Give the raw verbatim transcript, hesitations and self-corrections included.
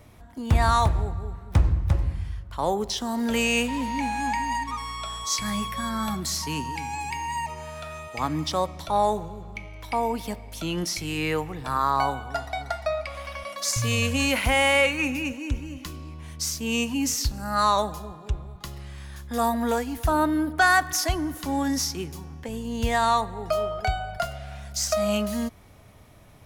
又逃進了世間時，混作滔滔一片潮流，是喜是愁，浪裏分不清歡笑悲憂。